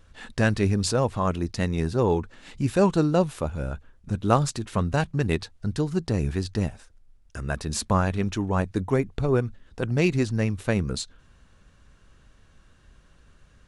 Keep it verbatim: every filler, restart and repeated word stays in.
Dante himself hardly ten years old, he felt a love for her that lasted from that minute until the day of his death, and that inspired him to write the great poem that made his name famous,